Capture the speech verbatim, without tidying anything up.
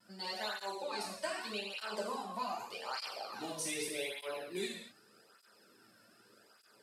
näitä on pois, mutta tämäkin niin antoi vaan vaatia. Mut siis niin kun nyt